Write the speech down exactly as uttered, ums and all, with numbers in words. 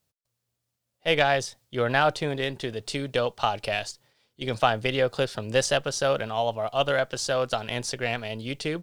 Hey guys, you are now tuned in to the Two Dope Podcast. You can find video clips from this episode and all of our other episodes on Instagram and YouTube.